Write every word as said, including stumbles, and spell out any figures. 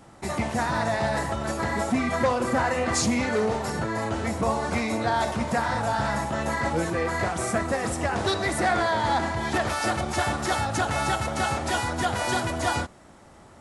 Ti portare in giro, mi ponghi la chitarra, le cassette ska, tutti insieme! Ciao ciao ciao ciao ciao ciao ciao ciao ciao ciao.